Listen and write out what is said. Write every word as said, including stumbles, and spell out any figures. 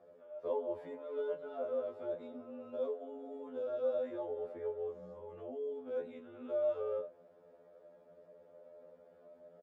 فاغفر لنا فإنه لا يغفر الذنوب إلا